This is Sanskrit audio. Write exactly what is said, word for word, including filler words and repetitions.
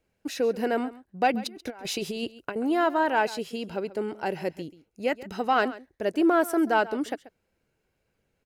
शोधनं, बड्ज् राशिः, अन्या वा राशिः भवितुम् अर्हति, यत् भवान् प्रतिमासं दातुं शक्नोति।